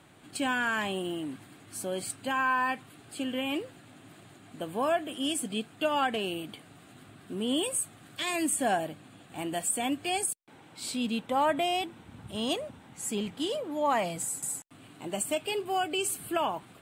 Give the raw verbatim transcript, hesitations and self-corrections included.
time. So start, children. The word is retorted, means answer, and the sentence, she retorted in silky voice. And the second word is flock,